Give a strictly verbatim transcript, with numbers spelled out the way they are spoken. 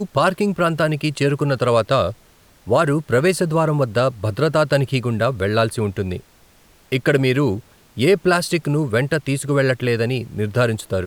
Parking ప్రాంతానికి చేరుకున్న తర్వాత, వారు ప్రవేశద్వారం వద్ద భద్రతా తనిఖీ గుండా వెళ్లాల్సి ఉంటుంది, ఇక్కడ మీరు ఏ ప్లాస్టిక్ను వెంట తీసుకువెళ్లట్లేదని నిర్ధారించుతారు.